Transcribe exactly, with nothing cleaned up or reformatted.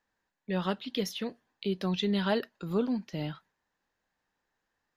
Leur application est en général volontaire.